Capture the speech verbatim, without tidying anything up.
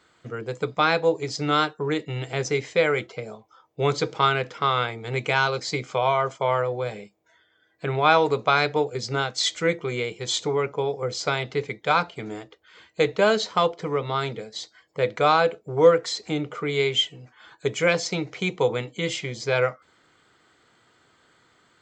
Remember that the Bible is not written as a fairy tale, once upon a time in a galaxy far, far away. And while the Bible is not strictly a historical or scientific document, it does help to remind us that God works in creation, addressing people and issues that are